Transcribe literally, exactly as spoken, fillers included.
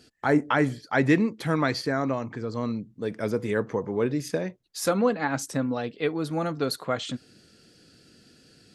I I I didn't turn my sound on because I was on like I was at the airport. But what did he say? Someone asked him like it was one of those questions.